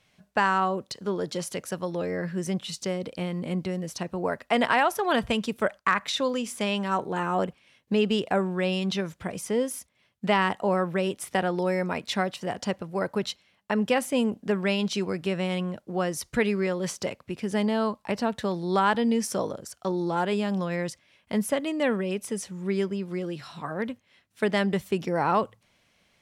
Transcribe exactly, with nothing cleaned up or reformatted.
about the logistics of a lawyer who's interested in, in doing this type of work. And I also want to thank you for actually saying out loud maybe a range of prices that or rates that a lawyer might charge for that type of work, which I'm guessing the range you were giving was pretty realistic, because I know I talked to a lot of new solos, a lot of young lawyers, and setting their rates is really, really hard for them to figure out.